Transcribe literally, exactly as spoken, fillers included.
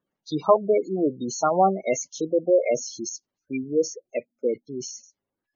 He hoped that he would be someone as capable as his previous apprentice.